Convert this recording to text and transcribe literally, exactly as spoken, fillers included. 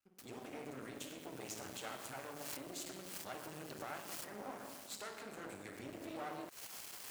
You'll be able to reach people based on job title, industry, likelihood to buy, and more. Start converting your B two B audience.